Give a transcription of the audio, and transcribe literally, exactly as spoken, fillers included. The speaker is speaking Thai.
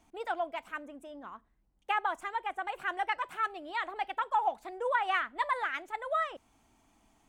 นี่ตกลงแกทำจริงๆเหรอแกบอกฉันว่าแกจะไม่ทำแล้วแกก็ทำอย่างนี้อ่ะทำไมแกต้องโกหกฉันด้วยอ่ะนั่นมันหลานฉันด้วย